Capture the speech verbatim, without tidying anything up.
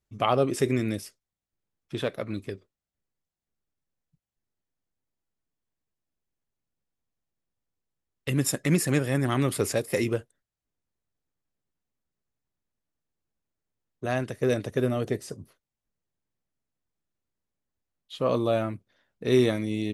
بعربي سجن الناس. مفيش أكأب من كده. ايمي س... ايمي سمير غانم عامله مسلسلات كئيبه. لا انت كده انت كده ناوي تكسب ان شاء الله يا عم. ايه يعني؟